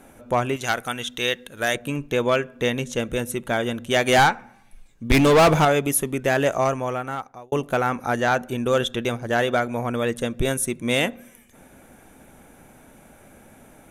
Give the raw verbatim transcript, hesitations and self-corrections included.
पहली Jharkhand state ranking table tennis championship का आयोजन किया गया। विनोबा भावे विश्वविद्यालय और मौलाना अबुल कलाम आज़ाद इंडोर स्टेडियम हजारीबाग में होने वाली चैंपियनशिप में